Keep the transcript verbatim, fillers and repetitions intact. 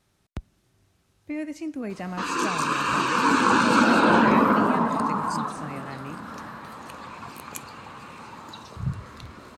Be oeddet ti'n dweud am Awstralia? Ni am ychydig wythnosau eleni.